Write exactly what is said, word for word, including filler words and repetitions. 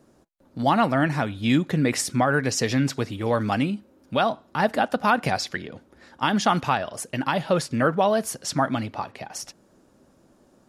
Want to learn how you can make smarter decisions with your money? Well, I've got the podcast for you. I'm Sean Pyles, and I host NerdWallet's Smart Money Podcast.